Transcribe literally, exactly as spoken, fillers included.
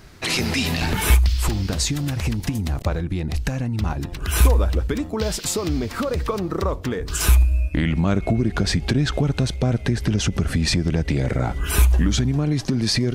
Argentina. Fundación Argentina para el Bienestar Animal. Todas las películas son mejores con Rocklets. El mar cubre casi tres cuartas partes de la superficie de la Tierra. Los animales del desierto